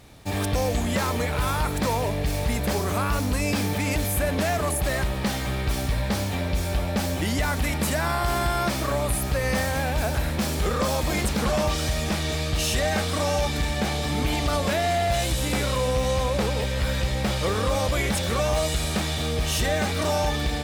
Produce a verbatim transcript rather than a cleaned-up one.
Хто у ями, а хто під кургани, він все не росте, як дитя просте. Робить крок, ще крок, мій маленький рок. Робить крок, ще крок,